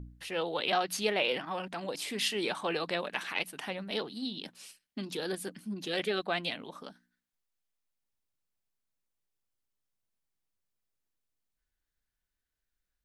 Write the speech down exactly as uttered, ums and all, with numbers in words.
是我要积累，然后等我去世以后留给我的孩子，它就没有意义。你觉得这你觉得这个观点如何？